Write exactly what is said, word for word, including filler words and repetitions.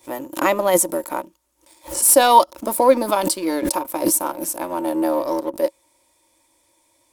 I'm Eliza Burkott. So before we move on to your top five songs, I want to know a little bit